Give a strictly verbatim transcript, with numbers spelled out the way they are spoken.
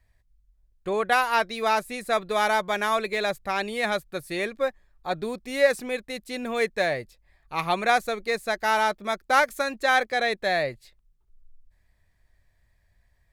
टोडा आदिवासीसभ द्वारा बनाओल गेल स्थानीय हस्तशिल्प अद्वितीय स्मृति चिन्ह होइत अछि आ हमरासभकेँ सकारात्मकताक सञ्चार करैत अछि।